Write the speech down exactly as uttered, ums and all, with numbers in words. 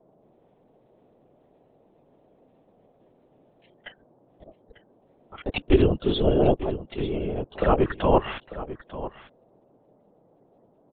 تكبري وانت صغيرة، تكبري وانت بتلعبي جيتار، بتلعبي جيتار